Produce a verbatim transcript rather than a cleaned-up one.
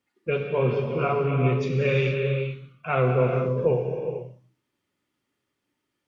that was plowing its way out of the pole.